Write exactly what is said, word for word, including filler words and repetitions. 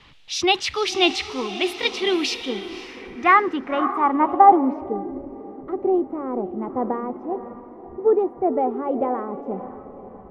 Šnečku, šnečku, vystrč růžky, dám ti krejcár na tvarůžky. A krejcárek na tabáček, bude z tebe hajdaláček.